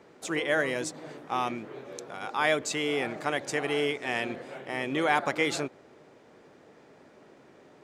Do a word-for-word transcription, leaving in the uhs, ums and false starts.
Three areas, um, uh, I O T and connectivity and, and new applications.